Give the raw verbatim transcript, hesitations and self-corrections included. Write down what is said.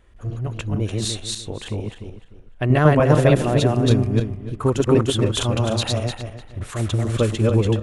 only not to miss, thought he. And now, by the faint light of the moon, he caught a glimpse of the Tartar's hair in front of the floating wheel.